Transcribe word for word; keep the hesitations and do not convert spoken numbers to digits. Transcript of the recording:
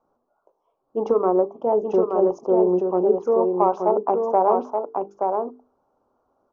این جملاتی که از جوکر استوری می‌کنید رو پارسال اکثرا اکثرا